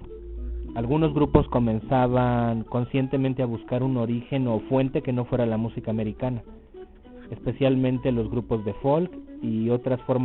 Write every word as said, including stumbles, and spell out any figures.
Algunos grupos comenzaban conscientemente a buscar un origen o fuente que no fuera la música americana, especialmente los grupos de folk y otras formas